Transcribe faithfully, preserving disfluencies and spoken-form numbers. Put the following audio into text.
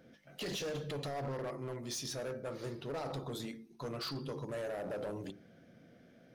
che certo Tabor non vi si sarebbe avventurato così, conosciuto com'era da don Vito.